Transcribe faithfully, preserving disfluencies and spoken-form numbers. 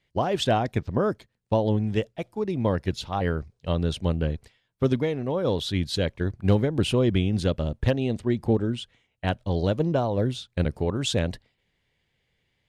Livestock at the Merc following the equity markets higher on this Monday. For the grain and oil seed sector, November soybeans up a penny and three quarters at eleven dollars and a quarter cent.